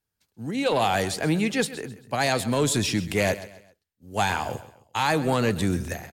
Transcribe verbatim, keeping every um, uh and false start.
realized, I mean, you just, by osmosis, you get, wow, I want to do that.